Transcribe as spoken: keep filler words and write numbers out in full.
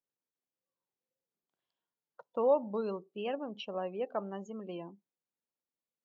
Кто был первым человеком на земле?